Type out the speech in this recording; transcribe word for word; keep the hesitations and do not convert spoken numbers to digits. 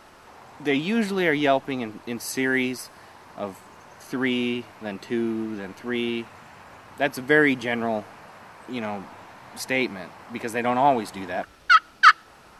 they usually are yelping in, in series of three, then two, then three. That's a very general, you know, statement, because they don't always do that.